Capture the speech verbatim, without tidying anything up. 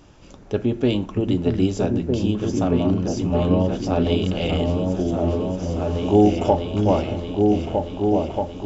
The people included in the list are the Keith Sammon, Simorov, Saleh, and Go Kok Twai.